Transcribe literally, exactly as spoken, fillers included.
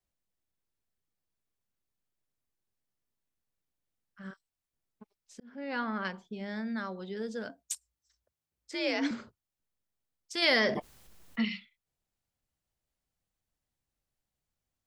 啊，这样啊，天呐，我觉得这这也这也，哎，